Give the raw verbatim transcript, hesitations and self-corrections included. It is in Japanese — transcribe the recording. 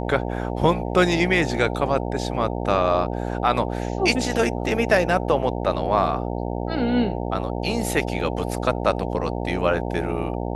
が本当にイメージが変わってしまった。あの一度行ってみたいなと思ったのは、うんうん、あの隕石がぶつかったところって言われてる